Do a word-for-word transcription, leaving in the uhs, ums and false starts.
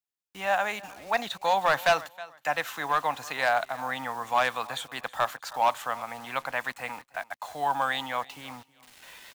Yeah, I mean, when he took over, I felt that if we were going to see a, a Mourinho revival, this would be the perfect squad for him. I mean, you look at everything, a, a core Mourinho team,